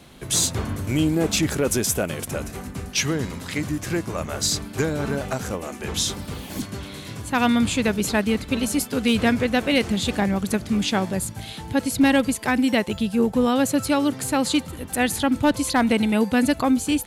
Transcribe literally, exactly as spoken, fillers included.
ნინა ჩიხრაძესთან ერთად ჩვენ ვხედით რეკლამას და არა ახალ ამბებს. საღამო მშვიდობის რადიო თბილისის სტუდიიდან პირდაპირ ეთერში განვაგრძებთ მუშაობას. ფოთის მერობის კანდიდატი გიგი უგულავა სოციალურ ქსელში წერს, რომ ფოთის რამდენიმე უბანზე კომისიის